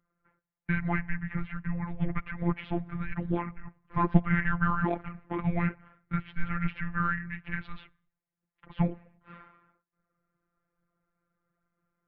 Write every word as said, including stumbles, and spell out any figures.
It might be because you're doing a little bit too much something that you don't want to do. It's not something I hear very often, by the way. This, these are just two very unique cases. So,